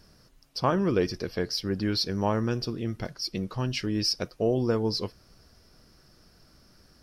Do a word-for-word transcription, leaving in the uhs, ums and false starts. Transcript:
Time-related effects reduce environmental impacts in countries at all levels of